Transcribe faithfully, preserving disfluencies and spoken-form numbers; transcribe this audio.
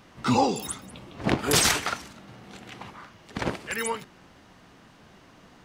Gold! Anyone?